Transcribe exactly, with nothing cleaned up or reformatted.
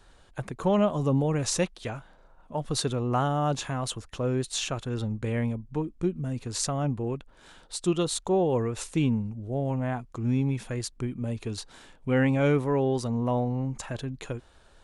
At the corner of the Moresecchia, opposite a large house with closed shutters and bearing a boot bootmaker's signboard, stood a score of thin, worn-out, gloomy-faced bootmakers, wearing overalls and long, tattered coats.